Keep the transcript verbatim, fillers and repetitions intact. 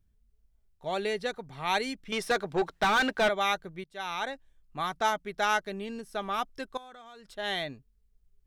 कॉलेजक भारी फीसक भुगतान करबाक विचार माता पिताक निन्न समाप्त कऽ रहल छनि।